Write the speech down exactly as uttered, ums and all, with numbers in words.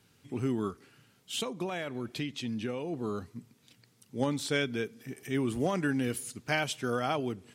People who were so glad we're teaching Job, or one said that he was wondering if the pastor or I would